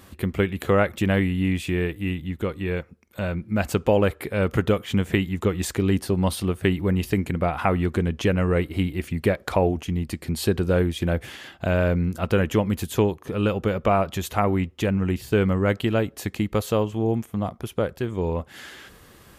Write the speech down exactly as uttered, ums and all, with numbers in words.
completely correct. You know, you use your, you, you've got your um, metabolic uh, production of heat, you've got your skeletal muscle of heat. When you're thinking about how you're going to generate heat if you get cold, you need to consider those, you know. Um, I don't know, do you want me to talk a little bit about just how we generally thermoregulate to keep ourselves warm from that perspective, or...